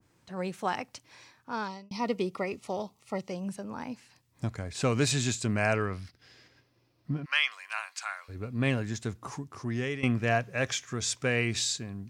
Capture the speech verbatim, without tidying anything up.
to reflect on how to be grateful for things in life. Okay, so this is just a matter of, mainly, not entirely, but mainly just of cr- creating that extra space and